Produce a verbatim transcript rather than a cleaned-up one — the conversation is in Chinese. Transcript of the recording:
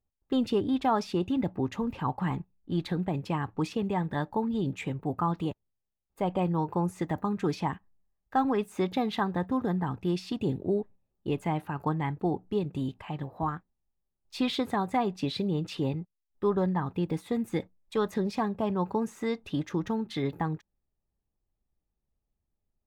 并且依照协定的补充条款，以成本价不限量的供应全部高电。在盖诺公司的帮助下，冈维茨镇上的多伦老爹西点屋也在法国南部遍地开了花。其实早在几十年前，多伦老爹的孙子就曾向盖诺公司提出中止当